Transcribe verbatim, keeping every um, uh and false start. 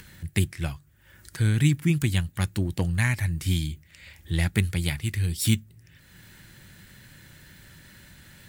ติดหรอกเธอรีบวิ่งไปยังประตูตรงหน้าทันทีและเป็นไปอย่างที่เธอคิด